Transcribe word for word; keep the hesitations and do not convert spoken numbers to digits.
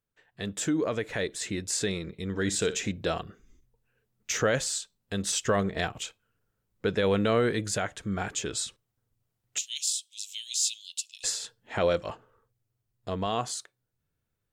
and two other capes he had seen in research he'd done. Tress and Strung Out, but there were no exact matches. Tress was very similar to this, however. A mask,